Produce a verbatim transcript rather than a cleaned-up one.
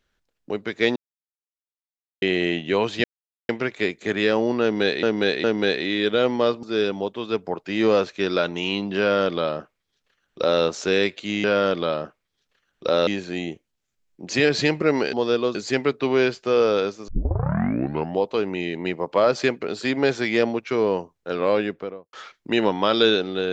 muy pequeño. Y yo siempre, siempre que quería una y me, y me, y me- y eran más de motos deportivas que la Ninja, la, la C X, la, la y sí, siempre me- modelos, siempre tuve esta, esta una moto y mi, mi papá siempre sí me seguía mucho el rollo, pero mi mamá le, le